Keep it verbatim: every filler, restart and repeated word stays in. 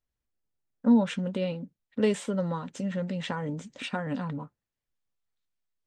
哦，什么电影？类似的吗？精神病杀人杀人案吗？